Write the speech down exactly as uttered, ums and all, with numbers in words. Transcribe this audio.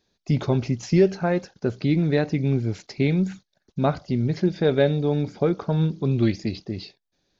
Die Kompliziertheit des gegenwärtigen Systems macht die Mittelverwendung vollkommen undurchsichtig.